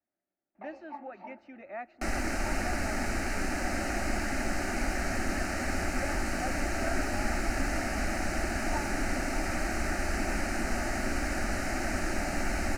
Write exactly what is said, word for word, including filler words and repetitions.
This is what gets you to actually...